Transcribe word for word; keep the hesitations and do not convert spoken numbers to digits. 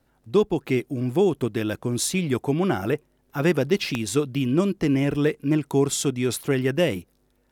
dopo che un voto del Consiglio Comunale aveva deciso di non tenerle nel corso di Australia Day,